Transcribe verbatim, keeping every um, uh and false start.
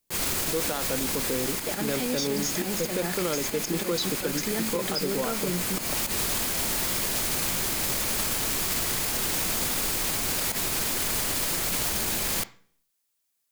Dotata di poteri e altamente e personale tecnico e specialistico adeguato.